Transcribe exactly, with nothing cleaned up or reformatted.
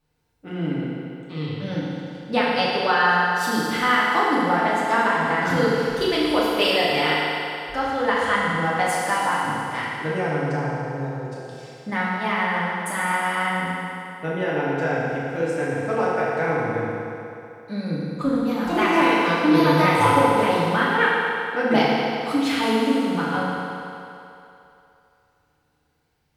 อืมอืมอืมอย่างไอตัวฉีดผ้าก็หนึ่งร้อยแปดสิบเก้าบาทเหมือนกันคือที่เป็นขวดสเปรย์แบบเนี้ยก็คือราคาหนึ่งร้อยแปดสิบเก้าบาทเหมือนกันน้ำยาล้างจานน้ำยาล้างจานน้ำยาล้างจานน้ำยาล้างจานพิพเพอร์สแตนดาร์ดก็ร้อยแปดเก้าเหมือนกันอืมคือน้ำยาล้างจานก็ไม่แพงนะน้ำยาล้างจานขวดใหญ่มากนั่นดิแบบคือใช้ลืมอ่ะ